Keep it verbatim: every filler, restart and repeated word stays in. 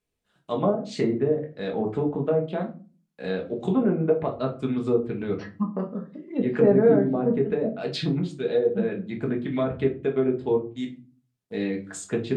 Ama şeyde, eee, ortaokuldayken, eee, okulun önünde patlattığımızı hatırlıyorum. Yakındaki bir Terör. markete açılmıştı. Evet, evet. Yakındaki markette böyle torpil, eee, kız kaçır